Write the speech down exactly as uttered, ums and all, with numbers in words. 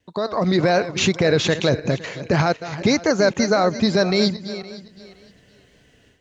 amivel sikeresek lettek. Tehát kétezer-tizenhárom tizennégy